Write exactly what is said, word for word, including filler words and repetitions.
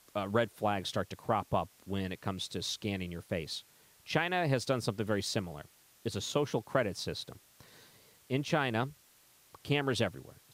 uh, red flags start to crop up when it comes to scanning your face. China has done something very similar. It's a social credit system. In China, cameras everywhere.